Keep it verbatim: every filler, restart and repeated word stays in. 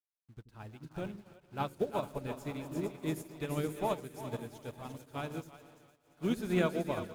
beteiligen können. Lars Rober von der C D U ist der neue Vorsitzende des Stephanuskreises. Grüße Sie, Herr Rober.